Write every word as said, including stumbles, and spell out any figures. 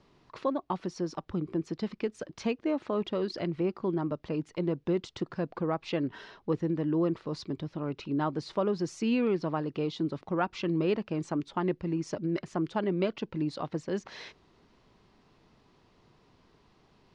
for the officers' appointment certificates take their photos and vehicle number plates in a bid to curb corruption within the law enforcement authority. Now, this follows a series of allegations of corruption made against some Tshwane police, some Tshwane Metro police officers